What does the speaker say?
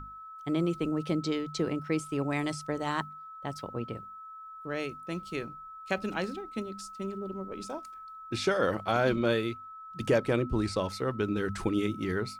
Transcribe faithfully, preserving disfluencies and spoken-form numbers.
And anything we can do to increase the awareness for that, that's what we do. Great. Thank you. Captain Eisner, can you continue a little more about yourself? Sure. I'm a DeKalb County police officer. I've been there twenty-eight years.